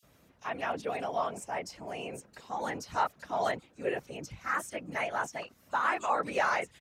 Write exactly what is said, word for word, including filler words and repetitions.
I'm now joined alongside Tulane's Colin Tough. Colin, you had a fantastic night last night. Five R B Is.